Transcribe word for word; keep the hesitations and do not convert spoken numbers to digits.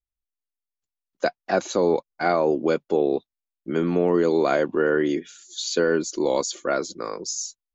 The Ethel L. Whipple Memorial Library serves Los Fresnos.